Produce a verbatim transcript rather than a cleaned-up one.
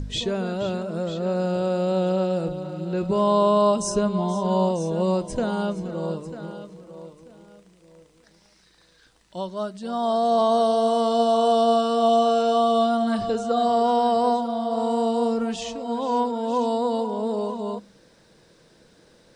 شب لباس ماتم را آقا جان هزار شد